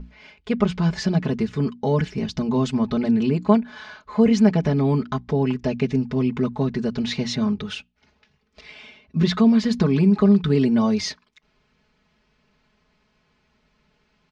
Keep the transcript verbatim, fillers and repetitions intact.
και προσπάθησαν να κρατηθούν όρθια στον κόσμο των ενηλίκων χωρίς να κατανοούν απόλυτα και την πολυπλοκότητα των σχέσεών τους. Βρισκόμαστε στο Λίνκολν του Illinois.